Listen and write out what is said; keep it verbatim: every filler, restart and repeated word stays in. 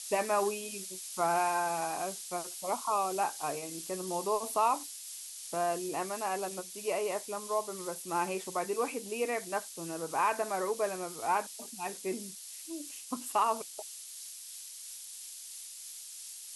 دموي. ف... فبصراحة لأ، يعني كان الموضوع صعب. فللأمانة لما بتيجي أي أفلام رعب ما بسمعهاش، وبعدين الواحد ليه يرعب نفسه؟ أنا ببقى قاعدة مرعوبة لما ببقى قاعدة بسمع الفيلم. صعب.